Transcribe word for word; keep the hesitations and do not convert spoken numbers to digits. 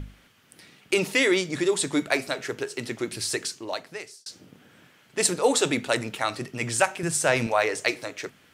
In theory, you could also group eighth note triplets into groups of six like this. This would also be played and counted in exactly the same way as eighth note triplets.